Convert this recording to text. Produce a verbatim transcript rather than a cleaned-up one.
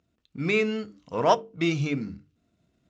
min rabbihim